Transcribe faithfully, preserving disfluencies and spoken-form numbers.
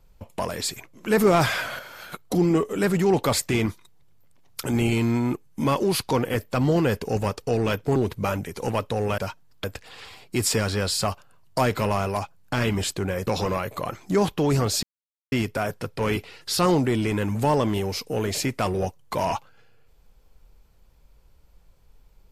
kappaleisiin. Levyä, kun levy julkaistiin, niin mä uskon, että monet ovat olleet, muut bändit ovat olleet itse asiassa aika lailla äimistyneet tohon aikaan. Johtuu ihan siitä, että toi soundillinen valmius oli sitä luokkaa,